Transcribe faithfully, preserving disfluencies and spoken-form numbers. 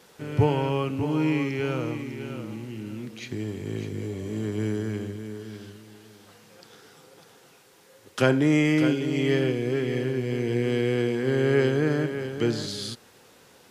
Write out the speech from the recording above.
بانویم که غنیه